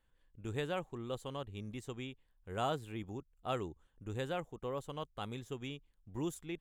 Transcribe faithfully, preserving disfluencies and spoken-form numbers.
দুহেজাৰ ষোল্ল চনত হিন্দী ছবি ৰাজ: ৰিবুট আৰু দুহেজাৰ সোতৰ চনত তামিল ছবি ব্ৰুচ লীত